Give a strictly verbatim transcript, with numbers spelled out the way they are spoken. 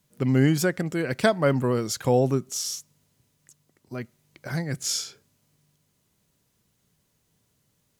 the moves I can do. I can't remember what it's called. It's like, I think it's